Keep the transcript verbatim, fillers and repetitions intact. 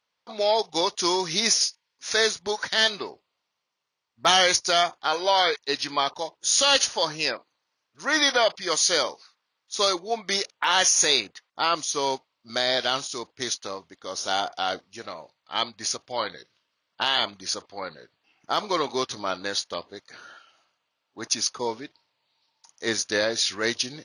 more, go to his Facebook handle, Barrister Aloy Ejimakor. Search for him. Read it up yourself. So it won't be I said. I'm so mad. I'm so pissed off because I, I, you know, I'm disappointed. I am disappointed. I'm going to go to my next topic, which is COVID. It's there. It's raging